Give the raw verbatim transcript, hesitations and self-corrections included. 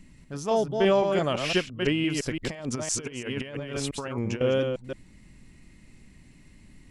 Is this Bill gonna ship beeves to Kansas City again this spring, Judd?